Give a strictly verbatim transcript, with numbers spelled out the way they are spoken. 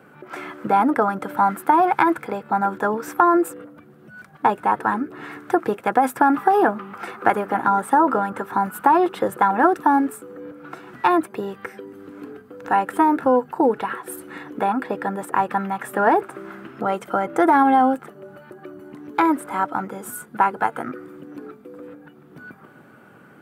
Then go into font style and click one of those fonts, like that one, to pick the best one for you. But you can also go into font style, choose download fonts, and pick, for example, Kutas. Then click on this icon next to it, wait for it to download, and tap on this back button.